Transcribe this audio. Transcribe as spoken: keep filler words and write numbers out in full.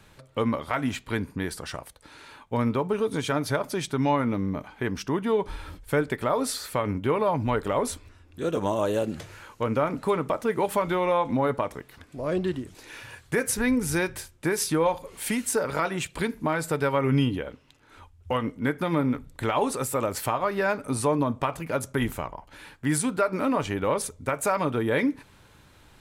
um Rallye-Sprintmeisterschaft. Und da begrüße ich ganz herzlich den Moin im, im Studio, fällt der Klaus von Dürler. Moin Klaus. Ja, da machen wir Jan. Und dann Kone Patrick, auch von Dürler. Moin Patrick. Moin Didi. Deswegen sind das Jahr Vize-Rallye-Sprintmeister der Wallonie. Und nicht nur Klaus ist das als Fahrer, sondern Patrick als Beifahrer. Wieso das ein Unterschied ist, das sagen wir dir.